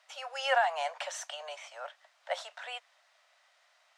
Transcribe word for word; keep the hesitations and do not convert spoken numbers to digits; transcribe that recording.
Ti wir angen cysgu neithiwr, felly pryd...